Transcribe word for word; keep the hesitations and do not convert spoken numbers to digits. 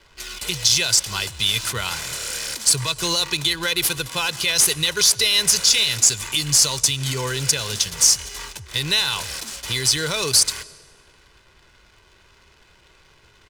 It just might be a crime. So buckle up and get ready for the podcast that never stands a chance of insulting your intelligence. And now, here's your host,